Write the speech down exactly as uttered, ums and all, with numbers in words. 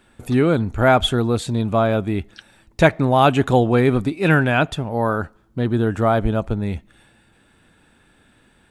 with you, and perhaps are listening via the technological wave of the internet, or maybe they're driving up in the